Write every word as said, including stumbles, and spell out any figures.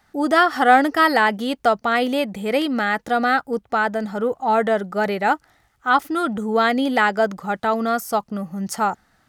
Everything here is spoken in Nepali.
उदाहरणका लागि तपाईँले धेरै मात्रामा उत्पादनहरू अर्डर गरेर आफ्नो ढुवानी लागत घटाउन सक्नुहुन्छ।